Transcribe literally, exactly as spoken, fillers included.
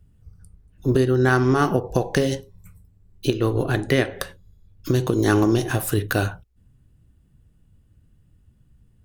Obedo nam ma opoke i lobo adek me kunyango me Afrika.